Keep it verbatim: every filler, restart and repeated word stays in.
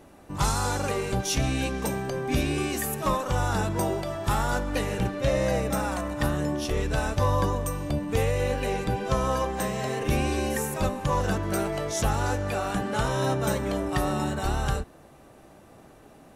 Arretxiko bizkorrago, aterpe bat antxe dago, Belengo herriz kanporata, sakana baino